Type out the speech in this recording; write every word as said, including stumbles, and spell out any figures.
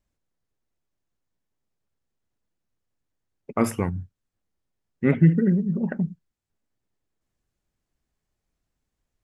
اصلا.